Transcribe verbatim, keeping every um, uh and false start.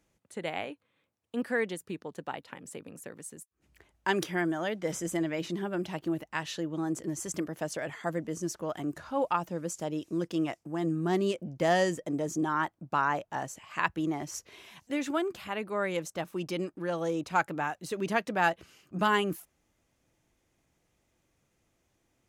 today encourages people to buy time-saving services. I'm Kara Millard. This is Innovation Hub. I'm talking with Ashley Whillans, an assistant professor at Harvard Business School and co-author of a study looking at when money does and does not buy us happiness. There's one category of stuff we didn't really talk about. So we talked about buying